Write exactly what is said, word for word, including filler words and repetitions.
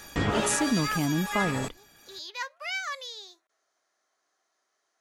Its signal cannon fired.